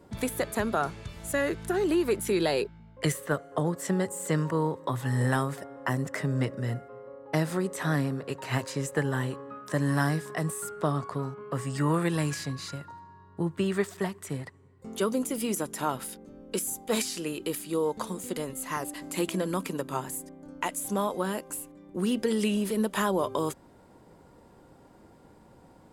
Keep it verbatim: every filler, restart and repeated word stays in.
this September. So don't leave it too late. It's the ultimate symbol of love and commitment. Every time it catches the light, the life and sparkle of your relationship will be reflected. Job interviews are tough, especially if your confidence has taken a knock in the past. At SmartWorks, we believe in the power of